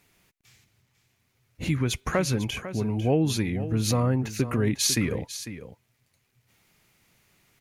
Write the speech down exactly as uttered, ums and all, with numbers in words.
He was present, he was present when Wolsey, when Wolsey resigned, resigned the Great Seal. The Great Seal.